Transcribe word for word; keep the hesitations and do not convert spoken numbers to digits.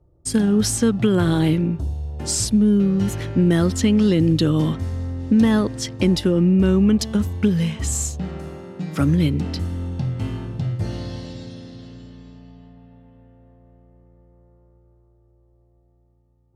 So sublime, smooth, melting Lindor, melt into a moment of bliss. From Lindt.